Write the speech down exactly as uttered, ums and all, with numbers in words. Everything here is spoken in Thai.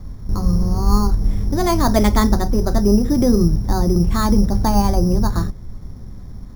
อ๋อไม่เป็นไรค่ะเป็นอาการปกติปกตินี่คือดื่มเอ่อดื่มชาดื่มกาแฟอะไรอย่างงี้หรือเปล่าคะ